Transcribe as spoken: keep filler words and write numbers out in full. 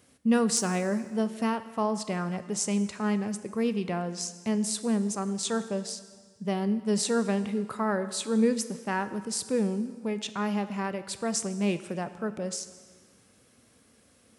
No, sire, the fat falls down at the same time as the gravy does, and swims on the surface. Then the servant who carves removes the fat with a spoon, which I have had expressly made for that purpose.